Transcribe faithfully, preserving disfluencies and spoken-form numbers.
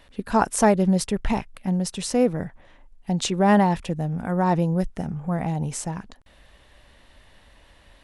She caught sight of Mister Peck and Mister Saver, and she ran after them, arriving with them where Annie sat.